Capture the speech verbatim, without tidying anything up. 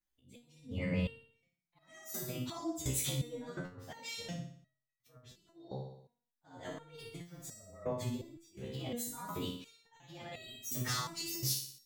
Engineering. Today, politics can be another profession for people uh, that would make a difference in the world to get into. Again, it's not the, again, it's the consciousness